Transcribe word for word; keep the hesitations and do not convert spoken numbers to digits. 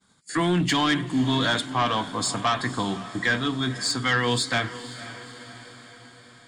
Throne joined Google as part of a sabbatical, together with Severo Stan.